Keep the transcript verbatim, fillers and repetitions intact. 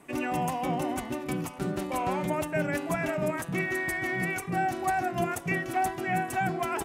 Como te recuerdo aquí, recuerdo aquí con piel de guajiro.